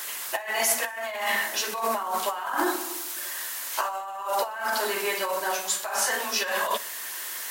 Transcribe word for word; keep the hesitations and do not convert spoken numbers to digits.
Na jednej strane, že Boh mal plán, a plán, ktorý viedol k nášmu spaseniu, že